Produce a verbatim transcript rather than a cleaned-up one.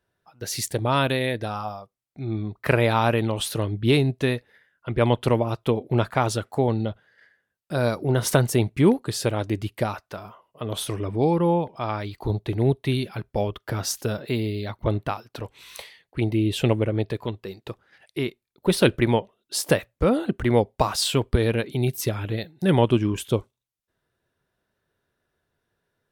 da sistemare, da, mhmm, creare il nostro ambiente. Abbiamo trovato una casa con, ehm, una stanza in più che sarà dedicata al nostro lavoro, ai contenuti, al podcast e a quant'altro. Quindi sono veramente contento. E questo è il primo step, il primo passo per iniziare nel modo giusto.